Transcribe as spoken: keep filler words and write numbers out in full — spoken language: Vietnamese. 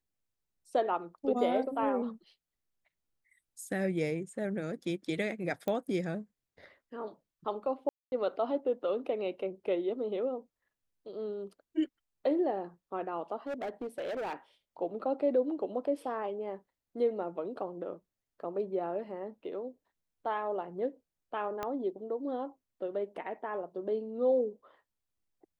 sai lầm tuổi trẻ của tao. Wow. Sao vậy? Sao nữa? Chị chị đã gặp phốt gì hả? Không, không có phốt, nhưng mà tao thấy tư tưởng càng ngày càng kỳ á, mày hiểu không? Ừ. Ý là hồi đầu tao thấy bà chia sẻ là cũng có cái đúng cũng có cái sai nha, nhưng mà vẫn còn được. Còn bây giờ hả, kiểu tao là nhất, tao nói gì cũng đúng hết, tụi bay cãi tao là tụi bay ngu.